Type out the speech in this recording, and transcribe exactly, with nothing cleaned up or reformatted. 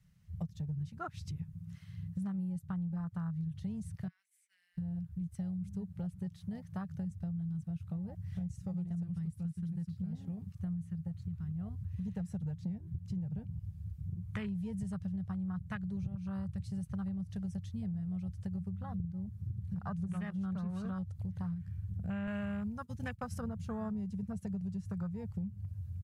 od czego nasi goście. Z nami jest pani Beata Wilczyńska z Liceum Sztuk Plastycznych, tak? To jest pełna nazwa szkoły. Państwowe Liceum Państwa serdecznie. Witamy serdecznie panią. Witam serdecznie. Dzień dobry. Tej wiedzy zapewne pani ma tak dużo, że tak się zastanawiam, od czego zaczniemy. Może od tego wyglądu. Od wyglądu z zewnątrz szkoły. I w środku, tak. E, no budynek powstał na przełomie dziewiętnastego dwudziestego wieku.